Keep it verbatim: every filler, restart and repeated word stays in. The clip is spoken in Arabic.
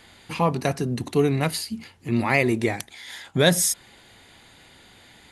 بتاعت الدكتور النفسي المعالج يعني. بس